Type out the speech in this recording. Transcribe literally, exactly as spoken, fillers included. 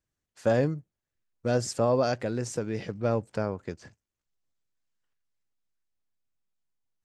فاهم. بس فهو بقى كان لسه بيحبها وبتاع وكده.